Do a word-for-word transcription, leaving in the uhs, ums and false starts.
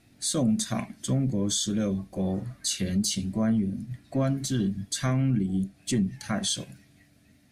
宋敞，中国十六国前秦官员，官至昌黎郡太守。